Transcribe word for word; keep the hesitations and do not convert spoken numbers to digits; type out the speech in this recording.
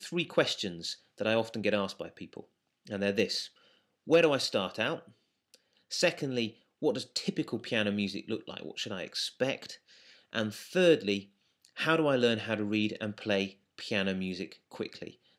three questions that I often get asked by people, and they're this: where do I start out? Secondly, what does typical piano music look like? What should I expect? And thirdly, how do I learn how to read and play piano music quickly?